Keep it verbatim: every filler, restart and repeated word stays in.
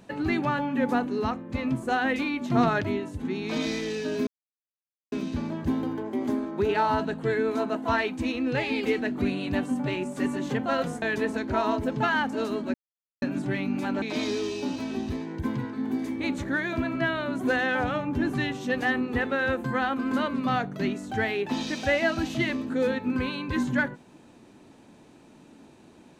deadly wonder, but locked inside each heart is fear. We are the crew of a fighting lady, the queen of space is a ship of stern, is a call to battle, the guns ring when the field. Each crewman knows their own position, and never from the mark they stray. To fail the ship could mean destruction.